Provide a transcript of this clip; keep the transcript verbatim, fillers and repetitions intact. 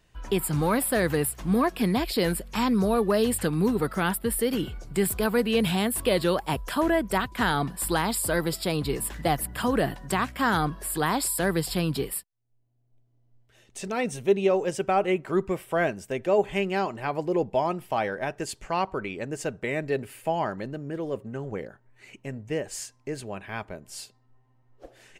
It's more service, more connections, and more ways to move across the city. Discover the enhanced schedule at coda.com slash service changes. That's coda.com slash service changes. Tonight's video is about a group of friends. They go hang out and have a little bonfire at this property and this abandoned farm in the middle of nowhere. And this is what happens.